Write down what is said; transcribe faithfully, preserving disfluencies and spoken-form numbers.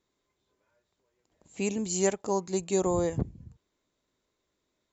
фильм зеркало для героя